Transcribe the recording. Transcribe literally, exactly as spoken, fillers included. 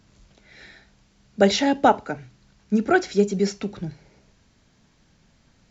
большая папка, не против я тебе стукну?